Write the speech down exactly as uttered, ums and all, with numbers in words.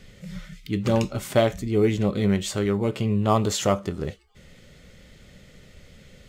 you don't affect the original image, so you're working non-destructively.